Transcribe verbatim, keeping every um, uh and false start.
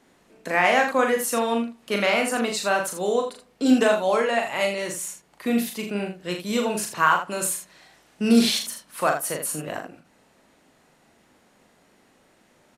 Dreierkoalition gemeinsam mit Schwarz-Rot in der Rolle eines künftigen Regierungspartners nicht fortsetzen werden.